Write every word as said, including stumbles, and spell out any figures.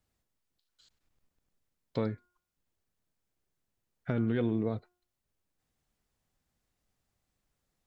طيب. حلو، يلا اللي بعده.